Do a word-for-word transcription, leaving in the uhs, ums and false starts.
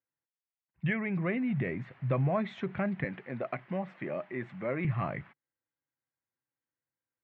During rainy days, the moisture content in the atmosphere is very high.